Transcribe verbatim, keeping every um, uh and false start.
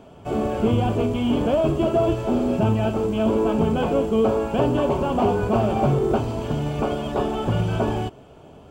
Przyjaciółki będzie dość, zamiast mięsa mój mężuchu będzie w samochód.